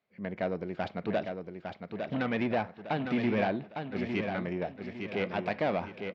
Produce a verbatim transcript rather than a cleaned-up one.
mercado del gas natural, mercado del gas natural, una medida antiliberal, es decir, una medida que atacaba